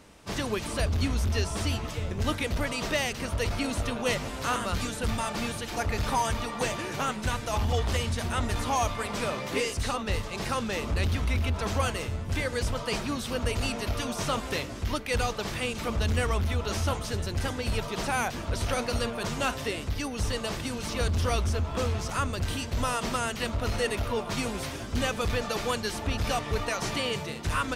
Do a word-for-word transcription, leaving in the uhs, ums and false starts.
do except use deceit and looking pretty bad cause they used to it. I'm using my music like a conduit. I'm not the whole danger, I'm its harbinger. It's coming and coming, now you can get to running. Fear is what they use when they need to do something. Look at all the pain from the narrow-viewed assumptions and tell me if you're tired of struggling for nothing. Use and abuse your drugs and booze. I'ma keep my mind and political views. Never been the one to speak up without standing. I'ma